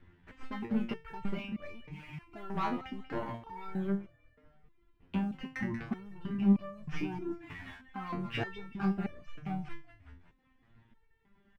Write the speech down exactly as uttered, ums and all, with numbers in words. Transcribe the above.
something depressing, but a lot of people are into complaining and into um, judging others and